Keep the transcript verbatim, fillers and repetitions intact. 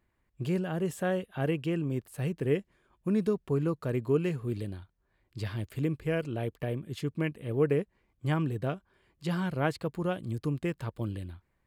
ᱜᱮᱞᱟᱨᱮᱥᱟᱭ ᱟᱨᱮᱜᱮᱞ ᱢᱤᱛ ᱥᱟᱹᱦᱤᱛ ᱨᱮ ᱩᱱᱤ ᱫᱚ ᱯᱳᱭᱞᱳ ᱠᱟᱹᱨᱤᱜᱚᱞ ᱮ ᱦᱩᱭ ᱞᱮᱱᱟ ᱡᱟᱦᱟᱸᱭ ᱯᱷᱤᱞᱢᱯᱷᱮᱭᱟᱨ ᱞᱟᱭᱤᱯᱴᱟᱭᱤᱢ ᱮᱪᱤᱵᱷᱢᱮᱱᱴ ᱮᱣᱟᱨᱰ ᱮ ᱧᱟᱢ ᱞᱮᱫᱟ, ᱡᱟᱦᱟᱸ ᱨᱟᱡᱽ ᱠᱟᱯᱩᱨᱟᱜ ᱧᱩᱛᱩᱢ ᱛᱮ ᱛᱷᱟᱯᱚᱱ ᱞᱮᱱᱟ ᱾